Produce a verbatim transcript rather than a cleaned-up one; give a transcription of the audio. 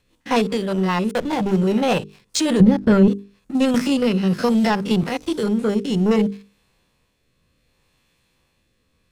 Hay tự động lái vẫn là điều mới mẻ, chưa được nhắc tới, nhưng khi ngành hàng không đang tìm cách thích ứng với kỷ nguyên